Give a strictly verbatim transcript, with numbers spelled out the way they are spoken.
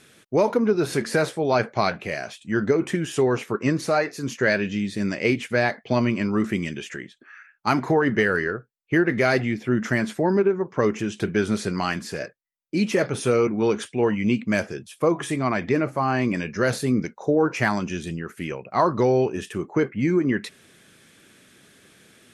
Welcome to the Successful Life Podcast, your go-to source for insights and strategies in the H V A C, plumbing, and roofing industries. I'm Corey Barrier, here to guide you through transformative approaches to business and mindset. Each episode will explore unique methods, focusing on identifying and addressing the core challenges in your field. Our goal is to equip you and your team